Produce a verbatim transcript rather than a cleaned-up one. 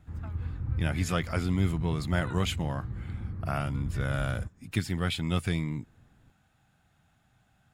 You know, he's like as immovable as Mount Rushmore, and uh, it gives the impression nothing